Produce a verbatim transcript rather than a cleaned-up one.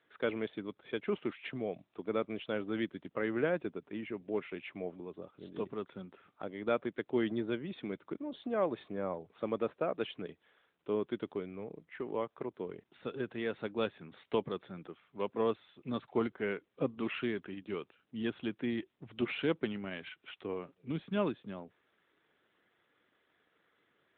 скажем, если вот ты себя чувствуешь чмом, то когда ты начинаешь завидовать и проявлять это, ты еще больше чмо в глазах людей. Сто процентов. А когда ты такой независимый, такой, ну, снял и снял, самодостаточный, то ты такой, ну, чувак крутой. Это я согласен, сто процентов. Вопрос, насколько от души это идет. Если ты в душе понимаешь, что, ну, снял и снял.